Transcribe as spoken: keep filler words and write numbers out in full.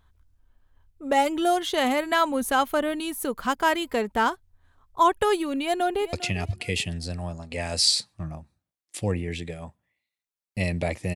બેંગ્લોર શહેરના મુસાફરોની સુખાકારી કરતાં auto યુનિયનોને blockchain applications in oil and gas, I don't know, four years ago. And back then